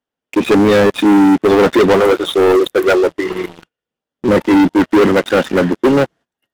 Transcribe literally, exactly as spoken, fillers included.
και σε μια έτσι φωτογραφία που ανέβασε στο Instagram ότι να και η Τουρκία να ξανασυναντηθούν.